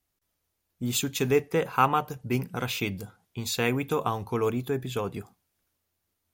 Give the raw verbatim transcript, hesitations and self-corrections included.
Gli succedette Ahmad bin Rashid, in seguito a un colorito episodio.